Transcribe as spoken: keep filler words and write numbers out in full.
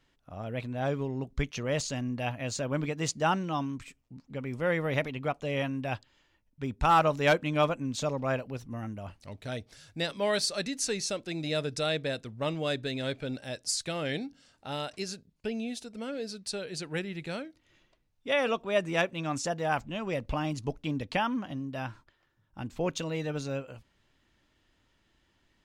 I reckon the oval will look picturesque, and uh, as uh, when we get this done, I'm going to be very, very happy to go up there and uh, be part of the opening of it and celebrate it with Marundi. Okay. Now, Morris, I did see something the other day about the runway being open at Scone. Uh, is it being used at the moment? Is it uh, is it ready to go? Yeah, look, we had the opening on Saturday afternoon. We had planes booked in to come, and uh, unfortunately there was a...